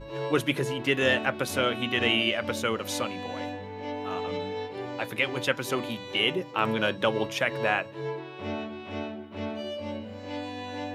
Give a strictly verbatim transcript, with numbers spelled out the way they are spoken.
was because he did an episode. He did a episode of Sonny Boy. Um, I forget which episode he did. I'm gonna double check that